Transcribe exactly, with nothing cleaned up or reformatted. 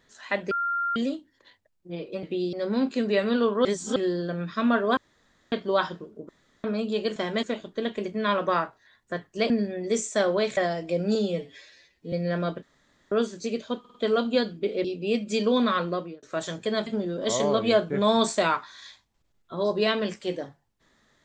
حد لي إن ممكن بيعملوا الرز المحمر واحد لوحده، لما يجي يجي فهماك يحط لك الاتنين على بعض، فتلاقي لسه واخد جميل. لان لما الرز تيجي تحط الابيض بيدي لون على الابيض، فعشان كده ما بيبقاش اه الابيض يتفق. ناصع. هو بيعمل كده.